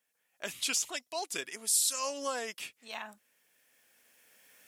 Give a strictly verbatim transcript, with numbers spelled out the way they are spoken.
and just, like, bolted. It was so, like... Yeah.